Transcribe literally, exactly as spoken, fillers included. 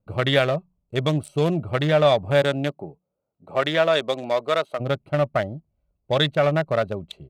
ଘଡ଼ିଆଳ ଏବଂ ସୋନ୍ ଘଡ଼ିଆଳ ଅଭୟାରଣ୍ୟକୁ ଘଡ଼ିଆଳ ଏବଂ ମଗର ସଂରକ୍ଷଣ ପାଇଁ ପରିଚାଳନା କରାଯାଉଛି ।